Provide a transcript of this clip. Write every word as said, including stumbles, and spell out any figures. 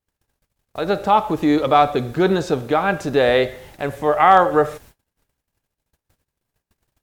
I'd like to talk with you about the goodness of God today, and for our ref-